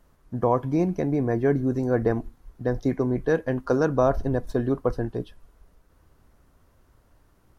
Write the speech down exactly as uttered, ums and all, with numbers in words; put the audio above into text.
Dot gain can be measured using a densitometer and color bars in absolute percentage.